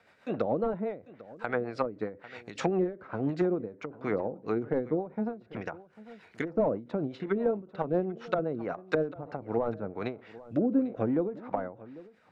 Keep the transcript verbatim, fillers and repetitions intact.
너나 해 하면서 이제 총리를 강제로 내쫓고요. 의회도 해산시킵니다. 그래서 이천이십일 년부터는 수단의 이 압델 파타 부르한 장군이 모든 권력을 잡아요.